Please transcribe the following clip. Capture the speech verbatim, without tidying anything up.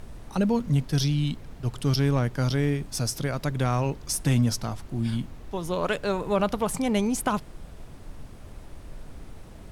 A nebo někteří doktoři, lékaři, sestry a tak dál stejně stávkují? Pozor, ona to vlastně není stávka.